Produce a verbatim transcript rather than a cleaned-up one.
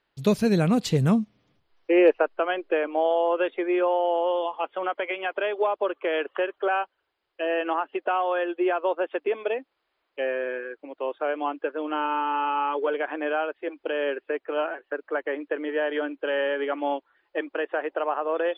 doce de la noche, ¿no? Sí, exactamente. Hemos decidido hacer una pequeña tregua porque el CERCLA eh, nos ha citado el día dos de septiembre, que como todos sabemos, antes de una huelga general siempre el CERCLA, el CERCLA, que es intermediario entre, digamos, empresas y trabajadores,